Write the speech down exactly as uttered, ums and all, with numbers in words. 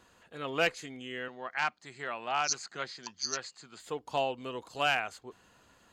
an election year, and we're apt to hear a lot of discussion addressed to the so-called middle class.